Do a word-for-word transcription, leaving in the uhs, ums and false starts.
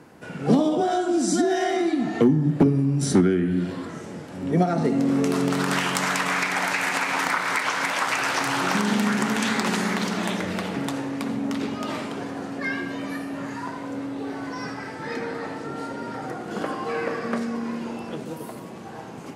Open Sleigh. Open Sleigh. Terima kasih.